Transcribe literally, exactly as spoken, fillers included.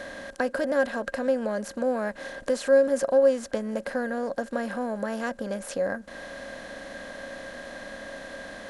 I could not help coming once more. This room has always been the kernel of my home, my happiness here.